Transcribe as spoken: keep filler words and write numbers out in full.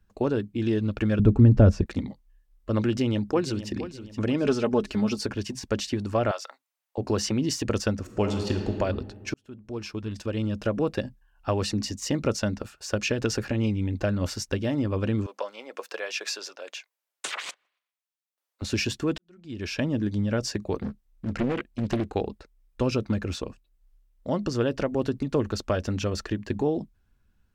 кода или, например, документации к нему. По наблюдениям пользователей, время разработки может сократиться почти в два раза. Около семьдесят процентов пользователей Copilot чувствуют больше удовлетворения от работы, а восемьдесят семь процентов сообщают о сохранении ментального состояния во время выполнения повторяющихся задач. Но существуют и другие решения для генерации кода. Например, IntelliCode, тоже от Microsoft. Он позволяет работать не только с Python, JavaScript и Go,